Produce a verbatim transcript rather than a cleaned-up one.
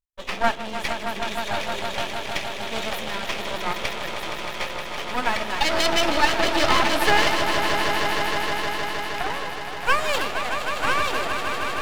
What music is One item. And then they went with the opposite?